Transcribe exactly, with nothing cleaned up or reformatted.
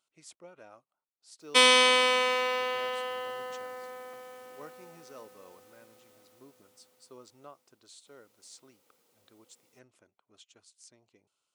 He spread out, still in one arm, the bearskin on the chest, working his elbow and managing his movements so as not to disturb the sleep into which the infant was just sinking.